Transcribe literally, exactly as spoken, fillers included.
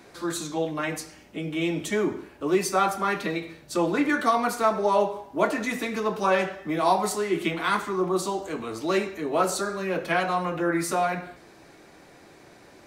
versus Golden Knights in game two. At least that's my take. So leave your comments down below. What did you think of the play? I mean, obviously it came after the whistle. It was late. It was certainly a tad on the dirty side.